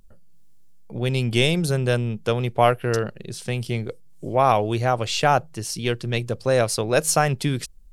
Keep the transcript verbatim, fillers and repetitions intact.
winning games, and then Tony Parker is thinking, wow, we have a shot this year to make the playoffs, so let's sign two